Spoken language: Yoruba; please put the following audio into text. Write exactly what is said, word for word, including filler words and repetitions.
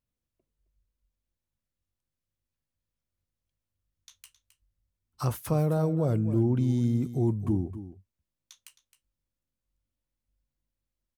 Afárá wà lórí odò.